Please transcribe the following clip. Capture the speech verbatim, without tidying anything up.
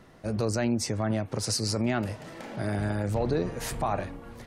do zainicjowania procesu zamiany wody w parę.